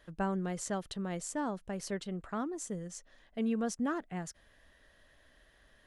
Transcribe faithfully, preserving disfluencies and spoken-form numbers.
bound myself to myself by certain promises, and you must not ask.